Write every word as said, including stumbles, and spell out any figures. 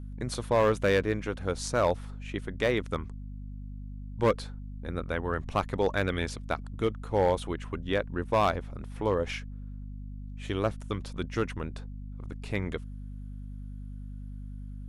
Insofar as they had injured herself, she forgave them, but in that they were implacable enemies of that good cause which would yet revive and flourish, she left them to the judgment of the King of